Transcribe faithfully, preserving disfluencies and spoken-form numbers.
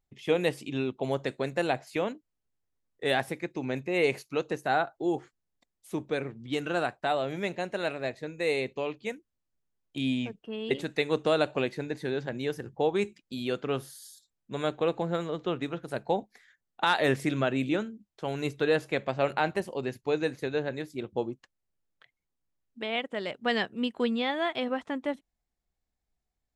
descripciones y l- cómo te cuentan la acción, eh, hace que tu mente explote. Está, uff, súper bien redactado. A mí me encanta la redacción de Tolkien y de Ok. hecho tengo toda la colección del Señor de los Anillos, el Hobbit y otros, no me acuerdo cómo se llaman los otros libros que sacó. Ah, el Silmarillion. Son historias que pasaron antes o después del Señor de los Anillos y el Hobbit. Vértale. Bueno, mi cuñada es bastante